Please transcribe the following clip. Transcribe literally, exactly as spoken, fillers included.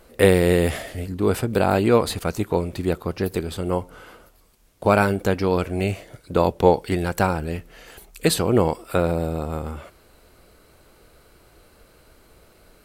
E il due febbraio, se fate i conti, vi accorgete che sono quaranta giorni dopo il Natale e sono... Uh,